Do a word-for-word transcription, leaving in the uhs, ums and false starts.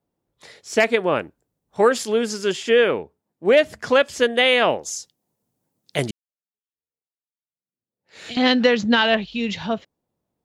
Second one, horse loses a shoe with clips and nails. And and there's not a huge hoof.